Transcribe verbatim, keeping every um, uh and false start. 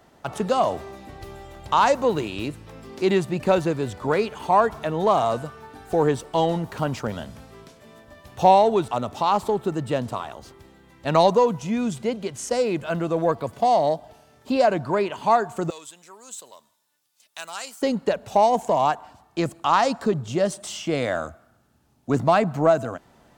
to go. I believe it is because of his great heart and love for his own countrymen. Paul was an apostle to the Gentiles, and although Jews did get saved under the work of Paul, he had a great heart for those in Jerusalem. And I think that Paul thought, if I could just share with my brethren